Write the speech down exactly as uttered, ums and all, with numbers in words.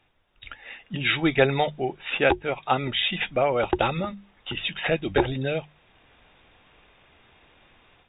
Il joue également au Theater am Schiffbauer Damm, qui succède au Berliner